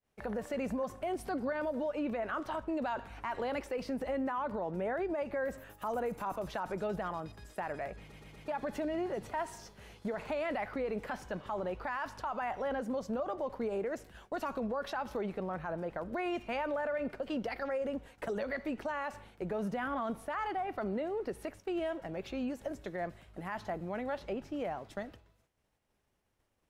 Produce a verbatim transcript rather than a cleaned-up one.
Of the city's most Instagrammable event. I'm talking about Atlantic Station's inaugural Merry Makers Holiday Pop-Up Shop. It goes down on Saturday. The opportunity to test your hand at creating custom holiday crafts taught by Atlanta's most notable creators. We're talking workshops where you can learn how to make a wreath, hand lettering, cookie decorating, calligraphy class. It goes down on Saturday from noon to six p m and make sure you use Instagram and hashtag Morning Rush A T L. Trent?